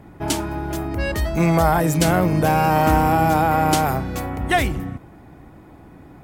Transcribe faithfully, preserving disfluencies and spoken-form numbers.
mas não dá. E aí?